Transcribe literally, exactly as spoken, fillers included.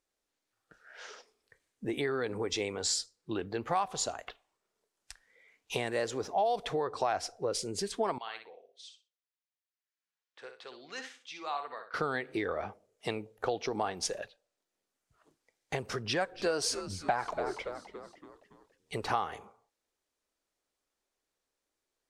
the era in which Amos lived and prophesied. And as with all Torah class lessons, it's one of my goals to, to lift you out of our current era and cultural mindset and project us backward in time